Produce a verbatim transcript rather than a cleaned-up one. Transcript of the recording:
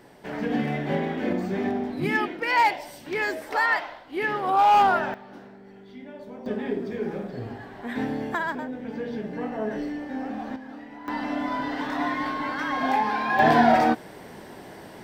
You bitch! You slut! You whore! She knows what to do too, don't she? In the position front arms.